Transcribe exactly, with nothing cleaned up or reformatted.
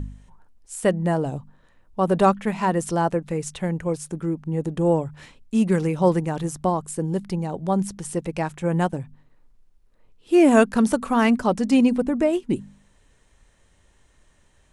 said Nello, while the doctor had his lathered face turned towards the group near the door, eagerly holding out his box and lifting out one specific after another. "Here comes the crying contadini with her baby."